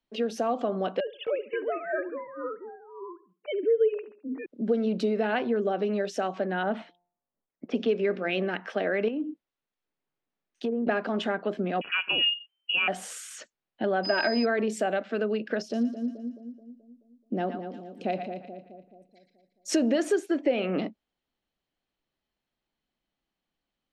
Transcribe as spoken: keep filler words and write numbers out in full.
yourself on what those choices are. And really, when you do that, you're loving yourself enough to give your brain that clarity. Getting back on track with meal. Yes, I love that. Are you already set up for the week, Kristen? No? no. Okay. okay. So this is the thing.